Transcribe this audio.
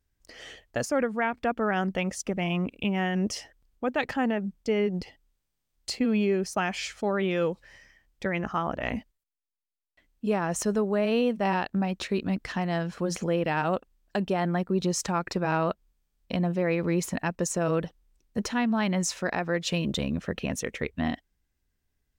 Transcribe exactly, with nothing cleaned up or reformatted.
that sort of wrapped up around Thanksgiving and what that kind of did to you slash for you during the holiday. Yeah, so the way that my treatment kind of was laid out, again, like we just talked about in a very recent episode, the timeline is forever changing for cancer treatment.